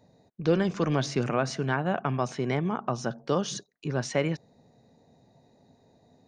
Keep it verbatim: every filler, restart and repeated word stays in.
Dóna informació relacionada amb el cinema, els actors i les sèries televisades.